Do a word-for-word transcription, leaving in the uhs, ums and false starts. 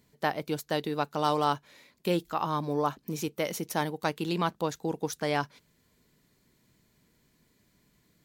Että, että jos täytyy vaikka laulaa keikka aamulla, niin sitten sit saa niin kuin kaikki limat pois kurkusta ja